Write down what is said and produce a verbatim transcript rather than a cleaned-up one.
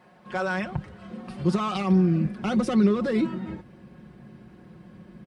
Cada año. Pues, um, ay, basta minuto ahí.